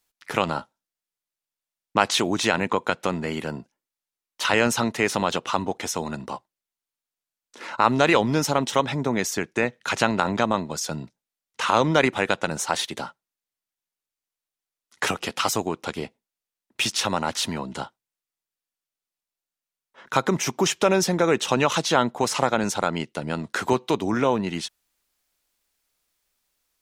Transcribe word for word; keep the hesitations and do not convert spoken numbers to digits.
그러나 마치 오지 않을 것 같던 내일은 자연 상태에서마저 반복해서 오는 법. 앞날이 없는 사람처럼 행동했을 때 가장 난감한 것은 다음 날이 밝았다는 사실이다. 그렇게 다소곳하게 비참한 아침이 온다. 가끔 죽고 싶다는 생각을 전혀 하지 않고 살아가는 사람이 있다면 그것도 놀라운 일이지.